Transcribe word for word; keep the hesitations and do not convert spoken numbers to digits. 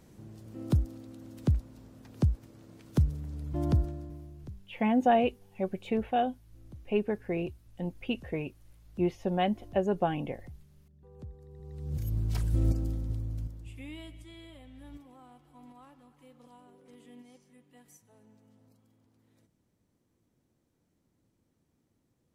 Transite, hypertufa, papercrete, and peatcrete use cement as a binder.